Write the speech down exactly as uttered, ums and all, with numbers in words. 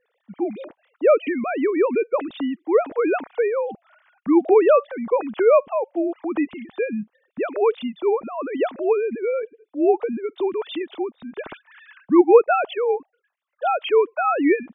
父母要去买有用的东西，不然会浪费哦。如果要成功，就要跑步、伏地挺身、仰卧起坐，然后呢仰卧的那个窝跟那个坐都写错字这样。如果打球，打球打远